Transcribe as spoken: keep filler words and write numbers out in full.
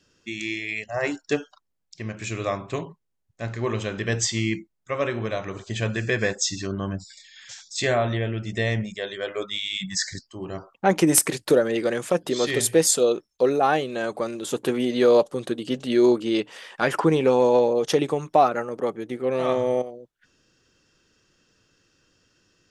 di Night, che mi è piaciuto tanto. Anche quello c'ha dei pezzi, prova a recuperarlo perché c'ha dei bei pezzi secondo me, sia a livello di temi che a livello di, di scrittura. Anche di scrittura mi dicono, infatti molto Sì, spesso online, quando sotto video appunto di Kid Yugi, alcuni lo, cioè li comparano proprio, ah, dicono